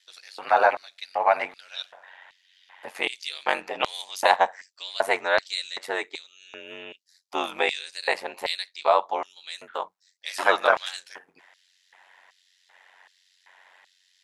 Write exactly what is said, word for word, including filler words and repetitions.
Entonces, es una alarma que no van a ignorar. Definitivamente no. O sea, ¿cómo vas a ignorar que el hecho de que un, tus medidores de reacción se hayan activado por un momento? Eso no es normal.